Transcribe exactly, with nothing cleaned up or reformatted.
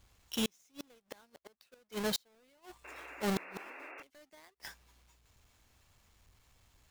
¿Y si le dan otro dinosaurio? ¿Un humano de verdad?